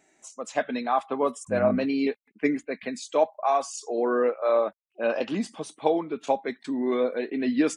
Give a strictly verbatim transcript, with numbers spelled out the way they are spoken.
what's happening afterwards. There are many things that can stop us or uh, uh, at least postpone the topic to uh, in a year's